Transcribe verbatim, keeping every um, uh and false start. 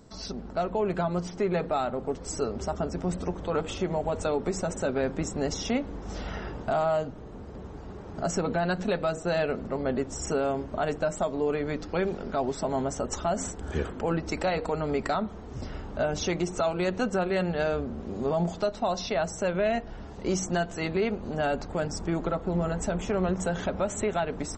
გარკვეული გამოცდილება, როგორც სახელმწიფო სტრუქტურებში მოღვაწეობის, ასევე ბიზნესში. ასევე განათლებაზე, რომელიც არის დასავლური ვიტყვი, გავუსვამ ამასაც ხაზს, პოლიტიკა, ეკონომიკა შეგისწავლია და ძალიან მომხვდა თვალში ასევე ის ნაწილი თქვენს ბიოგრაფიულ მონაცემში, რომელიც ეხება სიღარიბის